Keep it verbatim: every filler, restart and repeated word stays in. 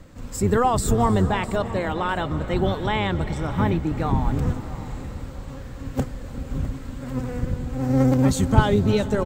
See, they're all swarming back up there, a lot of them, but they won't land because of the honeybee gone. I should probably be up there